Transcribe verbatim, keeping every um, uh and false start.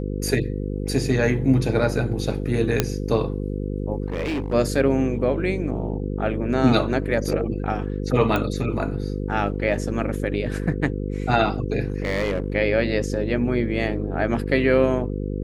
Sí, sí, sí, hay muchas gracias, muchas pieles, todo. Ok, ¿puedo ser un goblin o alguna No, una criatura? solo, Ah, solo manos, solo manos. ah, ok, a eso me refería. Ah, ok. Ok, ok, oye, se oye muy bien. Además que yo